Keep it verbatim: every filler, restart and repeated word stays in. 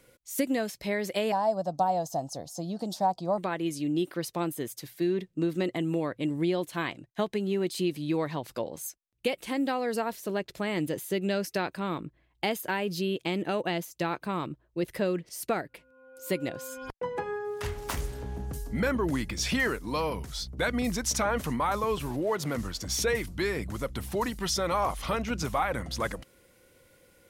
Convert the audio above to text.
Signos pairs A I with a biosensor so you can track your body's unique responses to food, movement, and more in real time, helping you achieve your health goals. Get ten dollars off select plans at signos dot com, S I G N O S dot com, with code SPARK. Signos. Member Week is here at Lowe's. That means it's time for My Lowe's Rewards members to save big with up to forty percent off hundreds of items like a